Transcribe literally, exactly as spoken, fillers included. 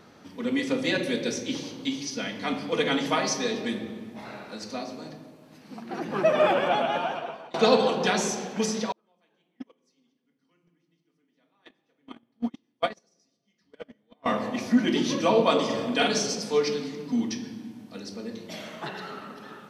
Oder mir verwehrt wird, dass ich ich sein kann oder gar nicht weiß, wer ich bin. Alles klar soweit? Ich glaube, und das muss ich auch auf ein Gegenüber beziehen. Ich begründe mich nicht nur für mich allein. Ich habe immer ein Du, ich weiß, dass es ich, ich fühle dich, ich glaube an dich und dann ist es vollständig gut. Alles Paletti.